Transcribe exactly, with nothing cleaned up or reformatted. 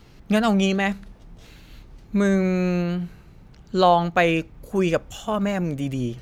งั้นเอางี้ไหมมึงลองไปคุยกับพ่อแม่มึงดี